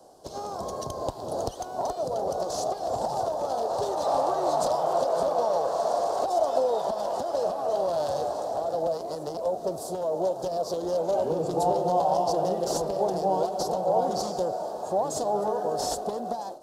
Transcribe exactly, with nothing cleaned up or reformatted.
Hardaway with the spin. Hardaway beating Reeves off the dribble. What a move by Penny Hardaway. Hardaway in the open floor. Will Dazzle, yeah, a little bit between the lines and then the spin. He likes the ball. He's either crossover or spin back.